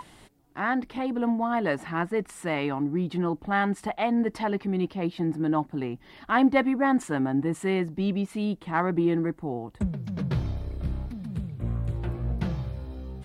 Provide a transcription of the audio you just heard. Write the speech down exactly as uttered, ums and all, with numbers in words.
And Cable and Wireless has its say on regional plans to end the telecommunications monopoly. I'm Debbie Ransom and this is B B C Caribbean Report.